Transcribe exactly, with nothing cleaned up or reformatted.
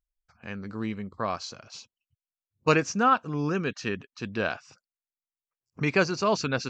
and the grieving process. But it's not limited to death, because it's also necessary